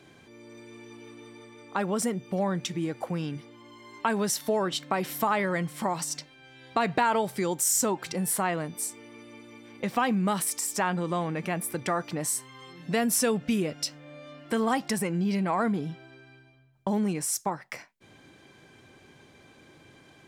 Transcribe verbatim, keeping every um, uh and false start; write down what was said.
I wasn't born to be a queen. I was forged by fire and frost, by battlefields soaked in silence. If I must stand alone against the darkness, then so be it. The light doesn't need an army, only a spark.